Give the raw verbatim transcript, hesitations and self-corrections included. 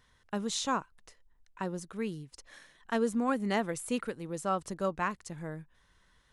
I was shocked. I was grieved. I was more than ever secretly resolved to go back to her.